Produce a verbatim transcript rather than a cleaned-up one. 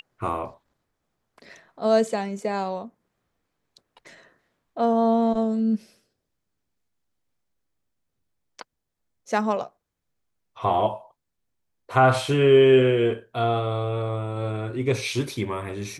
好，我想一下哦，嗯，想好了，好，它是呃一个实体吗？还是？